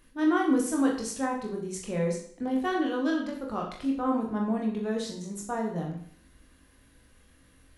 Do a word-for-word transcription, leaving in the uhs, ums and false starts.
My mind was somewhat distracted with these cares, and I found it a little difficult to keep on with my morning devotions in spite of them.